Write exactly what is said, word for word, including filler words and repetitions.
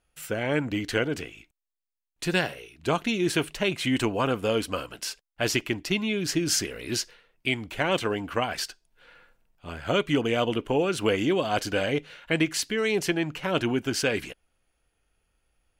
and eternity. Today, Doctor Yusuf takes you to one of those moments as he continues his series, Encountering Christ. I hope you'll be able to pause where you are today and experience an encounter with the Saviour.